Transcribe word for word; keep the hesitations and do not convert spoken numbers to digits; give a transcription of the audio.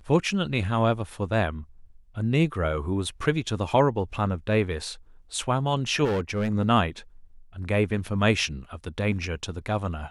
Fortunately, however, for them, a Negro who was privy to the horrible plan of Davis swam on shore during the night and gave information of the danger to the governor.